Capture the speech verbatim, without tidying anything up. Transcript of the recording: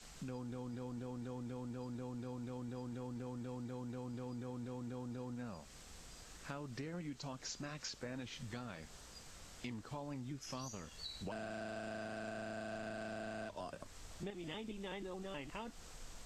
No no no no no no no no no no no no no no no no no no no no no no. How dare you talk smack, Spanish guy? I'm calling you father. Maybe ninety-nine oh nine. How